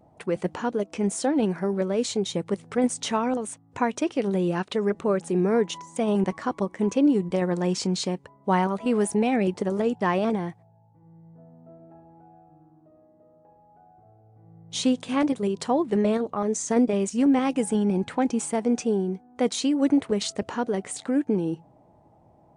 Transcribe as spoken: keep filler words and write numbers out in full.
with the public concerning her relationship with Prince Charles, particularly after reports emerged saying the couple continued their relationship while he was married to the late Diana. She candidly told the Mail on Sunday's You magazine in twenty seventeen that she wouldn't wish the public scrutiny.